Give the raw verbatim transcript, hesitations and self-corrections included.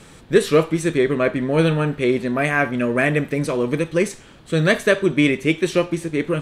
This rough piece of paper might be more than one page and might have, you know, random things all over the place. So the next step would be to take this rough piece of paper and